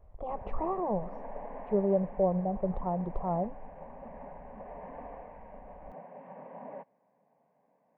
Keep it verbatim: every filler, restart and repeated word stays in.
They have trials, Julie informed them from time to time.